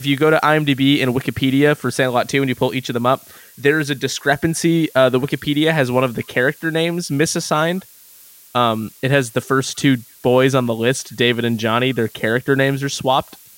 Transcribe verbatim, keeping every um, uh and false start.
if you go to IMDb and Wikipedia for Sandlot two and you pull each of them up, there is a discrepancy. Uh, the Wikipedia has one of the character names misassigned. Um, it has the first two boys on the list, David and Johnny. Their character names are swapped.